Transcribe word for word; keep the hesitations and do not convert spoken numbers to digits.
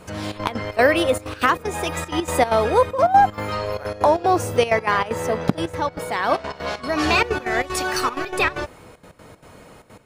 and thirty is half of sixty, so whoop whoop. We're almost there, guys, so please help us out. Remember to comment down